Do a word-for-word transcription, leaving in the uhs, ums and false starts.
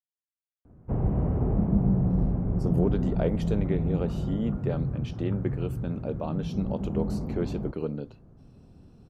So wurde die eigenständige Hierarchie der im Entstehen begriffenen albanischen orthodoxen Kirche begründet.